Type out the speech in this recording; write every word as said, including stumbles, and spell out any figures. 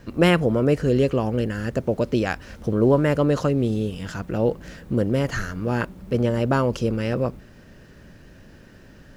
แม่ผมไม่เคยเรียกร้องเลยนะแต่ปกติอ่ะผมรู้ว่าแม่ก็ไม่ค่อยมีครับแล้วเหมือนแม่ถามว่าเป็นยังไงบ้างโอเคไหมแบบ